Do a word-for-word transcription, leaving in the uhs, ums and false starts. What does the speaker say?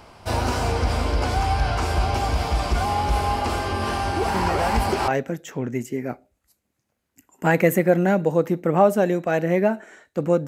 उपाय पर छोड़ दीजिएगा। उपाय कैसे करना है, बहुत ही प्रभावशाली उपाय रहेगा। तो बहुत